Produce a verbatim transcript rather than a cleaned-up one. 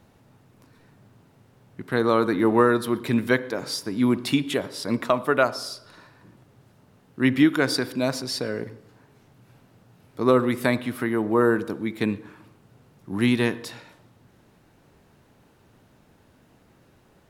We pray, Lord, that your words would convict us, that you would teach us and comfort us, rebuke us if necessary. But Lord, we thank you for your word, that we can read it,